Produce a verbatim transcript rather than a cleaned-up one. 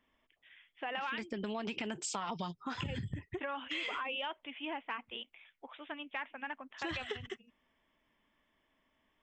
فلو رحلة عندك الدموع دي كانت صعبة. كانت رهيب، عيطت فيها ساعتين، وخصوصا انت عارفه ان انا كنت خارجه من